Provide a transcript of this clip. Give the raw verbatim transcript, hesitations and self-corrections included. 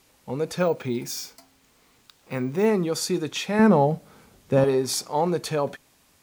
on the tailpiece, and then you'll see the channel that is on the tailpiece